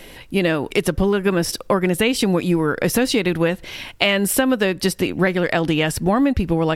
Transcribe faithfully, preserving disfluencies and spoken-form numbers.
you know, it's a polygamist organization, what you were associated with. And some of the just the regular L D S Mormon people were like,